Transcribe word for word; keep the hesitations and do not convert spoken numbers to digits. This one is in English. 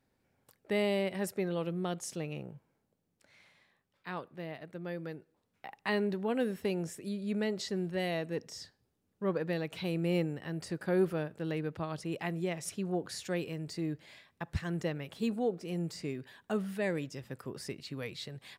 There has been a lot of mudslinging out there at the moment. And one of the things, you, you mentioned there that Robert Abela came in and took over the Labour Party. And yes, he walked straight into a pandemic. He walked into a very difficult situation.